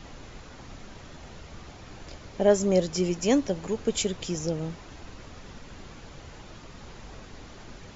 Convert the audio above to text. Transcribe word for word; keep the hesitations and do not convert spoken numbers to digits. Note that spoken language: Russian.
Размер дивидендов группы Черкизово.